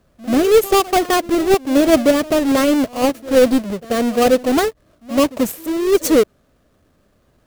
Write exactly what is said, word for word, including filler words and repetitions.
मैले सफलतापूर्वक मेरो व्यापार लाइन अफ क्रेडिट भुक्तान गरेकोमा म खुसी छु।